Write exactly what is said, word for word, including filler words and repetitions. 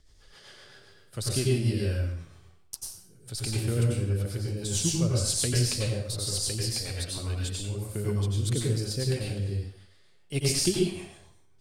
forskellige, øh, forskellige førersmodeller, for eksempel Super Space Cab, og så Space Cab, som er de store fører. Så nu skal vi altså til at kalde det X G.